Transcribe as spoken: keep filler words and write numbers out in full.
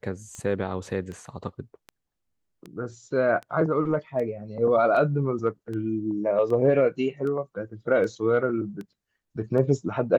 مركز سابع أو سادس أعتقد. بس آه، عايز اقول لك حاجه، يعني هو على قد ما الظ- الظاهره دي حلوه بتاعت الفرق الصغيره اللي بت... بتنافس لحد